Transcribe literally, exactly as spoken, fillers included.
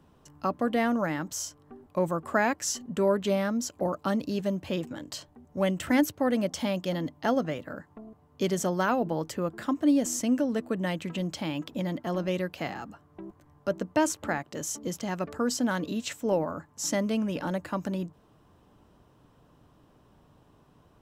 up or down ramps, over cracks, door jams, or uneven pavement. When transporting a tank in an elevator, it is allowable to accompany a single liquid nitrogen tank in an elevator cab. But the best practice is to have a person on each floor sending the unaccompanied